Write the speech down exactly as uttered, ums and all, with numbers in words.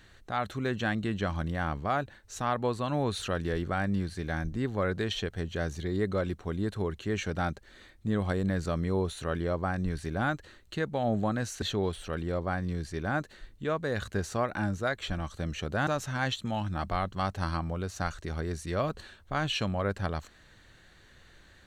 در طول جنگ جهانی اول سربازان استرالیایی و نیوزیلندی وارد شبه جزیره گالیپولی ترکیه شدند. نیروهای نظامی استرالیا و نیوزیلند که با عنوان سش استرالیا و نیوزیلند یا به اختصار انزک شناخته می شدند از هشت ماه نبرد و تحمل سختی های زیاد و شمار تلف